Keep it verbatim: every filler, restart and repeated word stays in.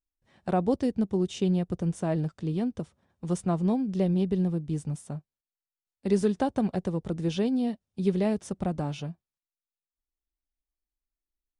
Работает на получение потенциальных клиентов, в основном для мебельного бизнеса. Результатом этого продвижения являются продажи.